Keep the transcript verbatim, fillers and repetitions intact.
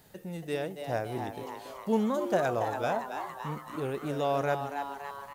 deyək, təvil edir. Bundan da əlavə ilə Rəbb